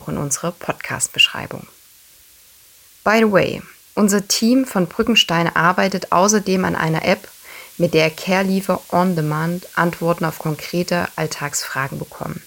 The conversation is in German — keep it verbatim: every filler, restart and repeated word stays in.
in unsere Podcast-Beschreibung. By the way, unser Team von Brückenstein arbeitet außerdem an einer App, mit der Care-Leaver on Demand Antworten auf konkrete Alltagsfragen bekommen.